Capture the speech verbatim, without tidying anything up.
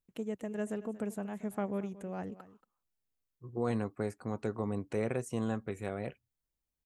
Que ya tendrás algún personaje favorito o algo. Bueno, pues como te comenté, recién la empecé a ver.